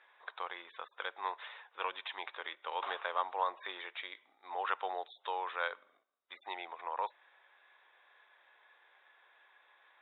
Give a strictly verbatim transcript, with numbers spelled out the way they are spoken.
ktorí sa stretnú s rodičmi, ktorí to odmietajú v ambulancii, že či môže pomôcť to, že by s nimi možno roz...